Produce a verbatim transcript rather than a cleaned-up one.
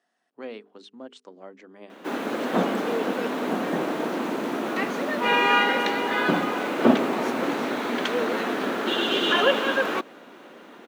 Ray was much the larger man. I would have a